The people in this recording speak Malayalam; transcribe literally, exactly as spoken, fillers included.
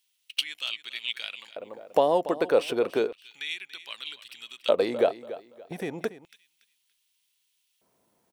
രാഷ്ട്രീയ താല്പര്യങ്ങൾ കാരണം പാവപ്പെട്ട കർഷകർക്ക് നേരിട്ട് പണം ലഭിക്കുന്നത് തടയുക. ഇതെന്ത്